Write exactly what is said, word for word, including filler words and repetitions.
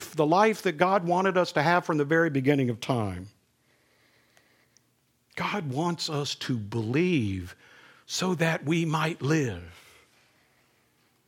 the life that God wanted us to have from the very beginning of time. God wants us to believe so that we might live.